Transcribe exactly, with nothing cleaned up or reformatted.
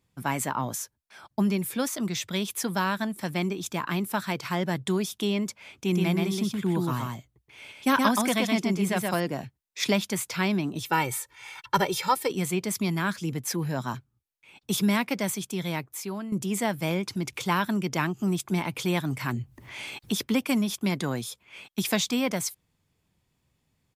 weise aus. Um den Fluss im Gespräch zu wahren, verwende ich der Einfachheit halber durchgehend den, den männlichen, männlichen Plural. Plural. Ja, ja, ausgerechnet, ausgerechnet in dieser, dieser Folge. Schlechtes Timing, ich weiß. Aber ich hoffe, ihr seht es mir nach, liebe Zuhörer. Ich merke, dass ich die Reaktionen dieser Welt mit klaren Gedanken nicht mehr erklären kann. Ich blicke nicht mehr durch. Ich verstehe, dass